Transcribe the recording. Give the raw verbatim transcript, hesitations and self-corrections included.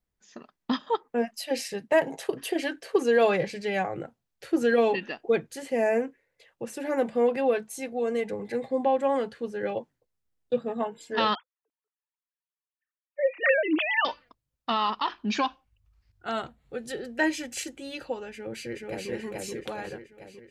是吗？呃，确实，但兔确实兔子肉也是这样的。兔子肉，是的，我之前我四川的朋友给我寄过那种真空包装的兔子肉，就很好吃。啊啊啊，你说。嗯，我这但是吃第一口的时候是感觉很奇怪的。